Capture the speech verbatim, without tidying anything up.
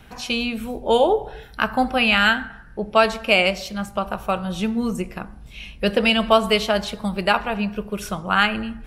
ativo ou acompanhar o podcast nas plataformas de música. Eu também não posso deixar de te convidar para vir para o curso online.